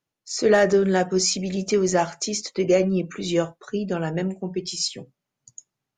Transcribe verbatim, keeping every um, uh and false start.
Cela donne la possibilité aux artistes de gagner plusieurs prix dans la même compétition.